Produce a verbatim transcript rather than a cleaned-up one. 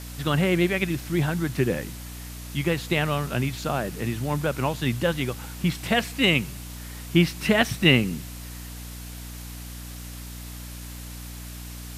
He's going, hey, maybe I can do three hundred today. You guys stand on, on each side. And he's warmed up. And all of a sudden he does it. You go, he's testing. He's testing.